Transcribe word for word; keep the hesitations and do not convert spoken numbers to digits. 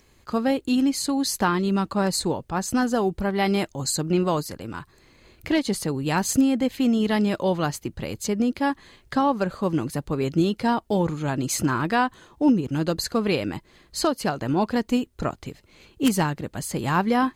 ili su u stanjima koja su opasna za upravljanje osobnim vozilima. Kreće se u jasnije definiranje ovlasti predsjednika kao vrhovnog zapovjednika oružanih snaga u mirnodopsko vrijeme. Socijaldemokrati protiv. Iz Zagreba se javlja